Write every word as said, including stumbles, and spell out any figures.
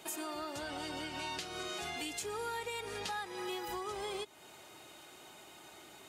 rồi, vì Chúa đến ban niềm vui.